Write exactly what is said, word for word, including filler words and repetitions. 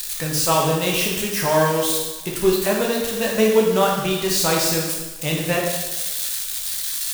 Consolidation to Charles, it was evident that they would not be decisive, and that